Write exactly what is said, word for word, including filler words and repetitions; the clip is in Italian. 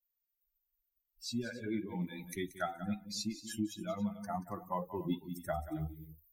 Sia Eridone che il cane si suicidarono accanto al corpo di Icario.